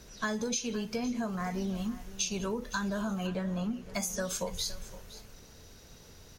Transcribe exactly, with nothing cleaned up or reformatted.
Although she retained her married name, she wrote under her maiden name, Esther Forbes.